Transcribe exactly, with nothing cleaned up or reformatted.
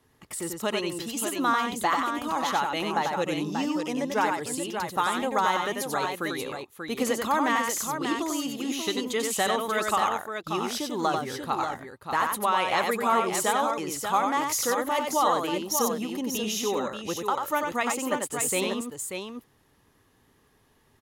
is putting peace of mind back in car shopping by putting you in the driver's seat to find a ride that's right for you. Because at CarMax, we believe you shouldn't just settle for a car. You should love your car. That's why every car we sell is CarMax certified quality, so you can be sure with upfront pricing that's the same.